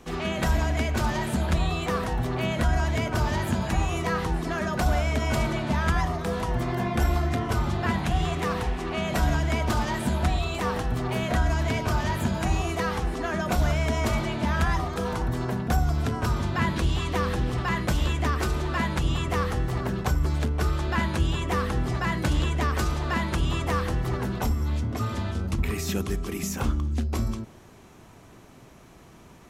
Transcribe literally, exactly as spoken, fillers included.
Deprisa.